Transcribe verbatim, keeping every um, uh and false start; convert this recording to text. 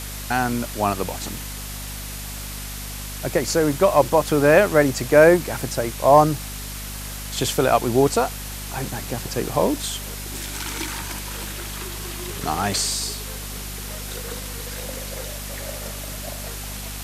and one at the bottom. Okay, so we've got our bottle there ready to go, gaffer tape on. Let's just fill it up with water. I hope that gaffer tape holds. Nice.